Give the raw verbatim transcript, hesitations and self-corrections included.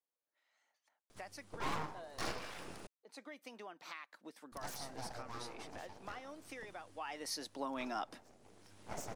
That's a great, uh, it's a great thing to unpack with regards to this conversation. Uh, my own theory about why this is blowing up